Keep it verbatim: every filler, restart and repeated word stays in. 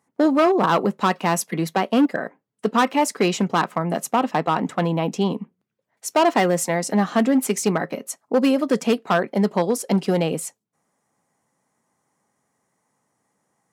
We'll roll out with podcasts produced by Anchor, the podcast creation platform that Spotify bought in twenty nineteen. Spotify listeners in one hundred sixty markets will be able to take part in the polls and Q and A's.